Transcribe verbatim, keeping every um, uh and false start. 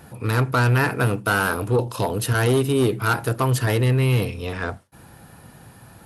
น้ำปานะต่างๆพวกของใช้ที่พระจะต้องใช้แน่ๆอย่างเงี้ยครับ